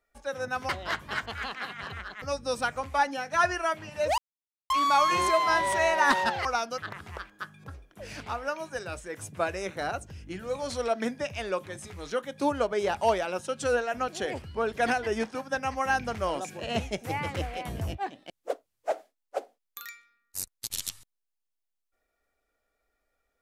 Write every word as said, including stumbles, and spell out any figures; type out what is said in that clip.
de nos, nos acompaña Gaby Ramírez y Mauricio Mancera. Orando. Hablamos de las exparejas y luego solamente enloquecimos. Yo que tú lo veía hoy a las ocho de la noche por el canal de YouTube de Enamorándonos. Véanlo, véanlo.